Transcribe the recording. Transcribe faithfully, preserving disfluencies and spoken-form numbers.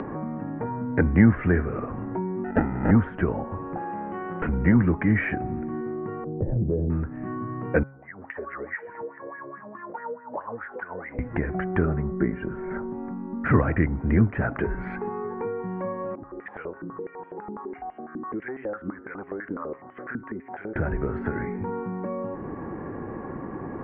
A new flavor, a new store, a new location, and then a new generation. Our story kept turning pages, writing new chapters. So, today as we celebrate our fifty-third anniversary,